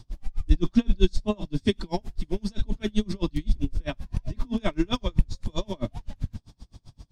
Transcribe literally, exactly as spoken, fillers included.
des deux clubs de sport de Fécamp qui vont vous accompagner aujourd'hui, qui vont faire découvrir leur sport.